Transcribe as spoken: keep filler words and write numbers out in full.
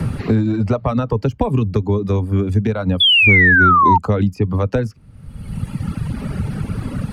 Dla pana to też powrót do, do wybierania w Koalicji Obywatelskiej.